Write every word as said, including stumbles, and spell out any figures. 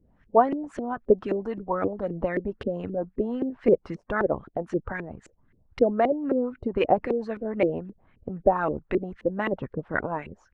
One sought the gilded world, and there became a being fit to startle and surprise, till men moved to the echoes of her name and bowed beneath the magic of her eyes.